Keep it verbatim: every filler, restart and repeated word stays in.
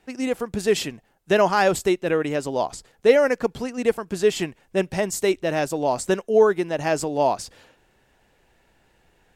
completely different position than Ohio State that already has a loss. They are in a completely different position than Penn State that has a loss, than Oregon that has a loss.